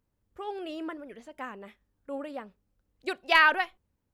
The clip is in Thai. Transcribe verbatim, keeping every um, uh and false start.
พรุ่งนี้มันวันหยุดเทศกาลนะรู้หรือยังหยุดยาวด้วย